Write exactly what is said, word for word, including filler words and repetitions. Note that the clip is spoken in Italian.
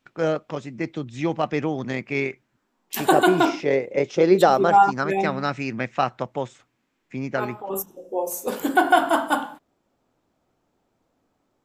uh, cosiddetto zio Paperone che ci capisce e ce li dà. Martina, mettiamo una firma, è fatto, a posto, finita lì. A posto, a posto.